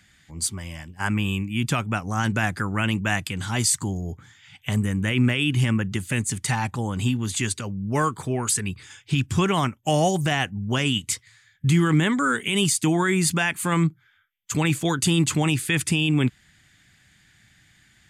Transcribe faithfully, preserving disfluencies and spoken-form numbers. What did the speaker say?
man. I mean, you talk about linebacker, running back in high school, and then they made him a defensive tackle, and he was just a workhorse, and he he put on all that weight. Do you remember any stories back from twenty fourteen, twenty fifteen when